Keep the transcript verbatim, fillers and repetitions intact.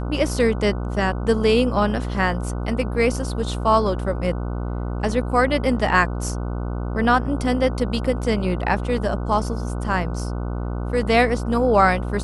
be asserted that the laying on of hands and the graces which followed from it, as recorded in the Acts, were not intended to be continued after the apostles' times, for there is no warrant for